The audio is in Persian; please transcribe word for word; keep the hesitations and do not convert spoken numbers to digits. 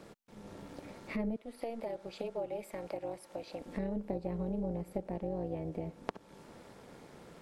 همه دوست داریم در گوشه بالای سمت راست باشیم. امن و جهانی مناسب برای آینده.